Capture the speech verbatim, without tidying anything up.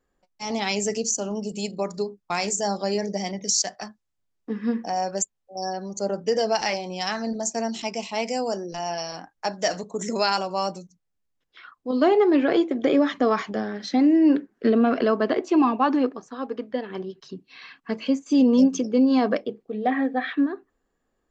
يعني عايزة أجيب صالون جديد برضو، وعايزة أغير دهانات الشقة. مهم. آه بس آه مترددة بقى، يعني أعمل مثلا حاجة حاجة ولا أبدأ بكله بقى على بعضه. والله انا من رأيي تبدأي واحدة واحدة، عشان لما لو بدأتي مع بعض يبقى صعب جدا عليكي. هتحسي ان انتي الدنيا بقت كلها زحمة،